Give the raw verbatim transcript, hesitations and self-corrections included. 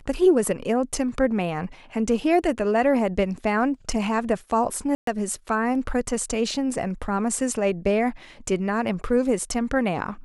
But he was an ill-tempered man, and to hear that the letter had been found to have the falseness of his fine protestations and promises laid bare did not improve his temper now.